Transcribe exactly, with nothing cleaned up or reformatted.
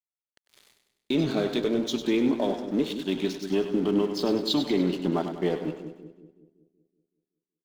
Inhalte können zudem auch nicht registrierten Benutzern zugänglich gemacht werden.